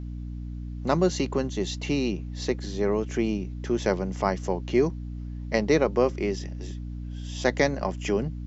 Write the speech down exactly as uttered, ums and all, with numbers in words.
Number sequence is T six zero three two seven five four Q and date of birth is second of June